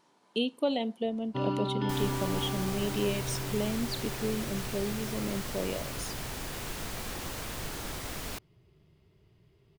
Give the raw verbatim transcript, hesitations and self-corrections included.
Equal Employment Opportunity Commission mediates claims between employees and employers.